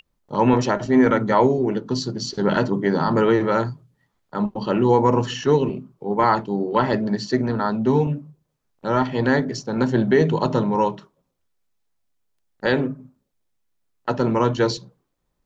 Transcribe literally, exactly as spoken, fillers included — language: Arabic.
هما مش عارفين يرجعوه لقصة السباقات وكده، عملوا إيه بقى؟ قاموا خلوه هو بره في الشغل، وبعتوا واحد من السجن من عندهم راح هناك استناه في البيت وقتل مراته. حلو. قتل مرات جاسون.